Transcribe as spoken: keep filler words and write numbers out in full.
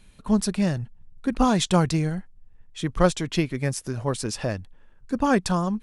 Once again, goodbye, Star dear. She pressed her cheek against the horse's head. Goodbye, Tom.